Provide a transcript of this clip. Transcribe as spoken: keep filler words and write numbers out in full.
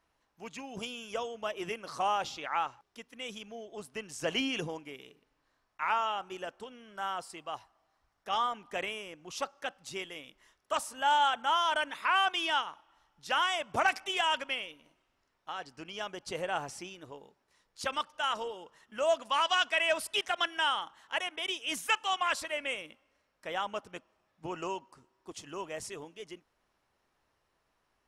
वुजूही यौमइज़िन खाशिआ, कितने ही मुंह उस दिन जलील होंगे। आमिलतुन नासिबा, काम करें, मुशक्कत झेलें। तस्ला नारन हामिया, जाएं भड़कती आग में। आज दुनिया में चेहरा हसीन हो, चमकता हो, लोग वाह वाह करे, उसकी तमन्ना, अरे मेरी इज्जत हो माशरे में। कयामत में वो लोग, कुछ लोग ऐसे होंगे जिन